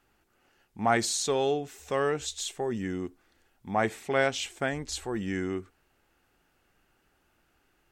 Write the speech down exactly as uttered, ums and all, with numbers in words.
My soul thirsts for you, my flesh faints for you,